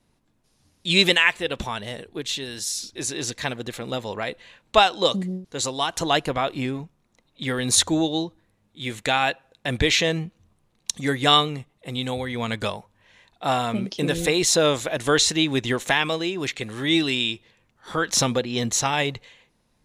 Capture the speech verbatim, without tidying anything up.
you even acted upon it, which is, is, is a kind of a different level, right? But look, mm-hmm. there's a lot to like about you. You're in school, you've got ambition, you're young, and you know where you want to go. Um, in the face of adversity with your family, which can really hurt somebody inside,